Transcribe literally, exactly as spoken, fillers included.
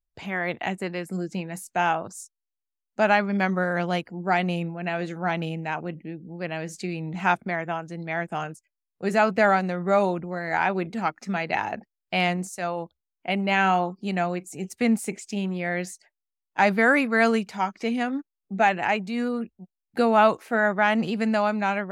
parent as it is losing a spouse. But I remember like running when I was running, that would be when I was doing half marathons and marathons, was out there on the road where I would talk to my dad. And so, and now, you know, it's it's been sixteen years. I very rarely talk to him, but I do go out for a run, even though I'm not a